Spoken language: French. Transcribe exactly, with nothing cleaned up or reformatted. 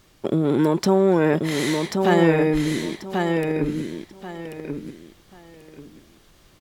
On entend, euh, on entend, enfin, euh, euh, euh,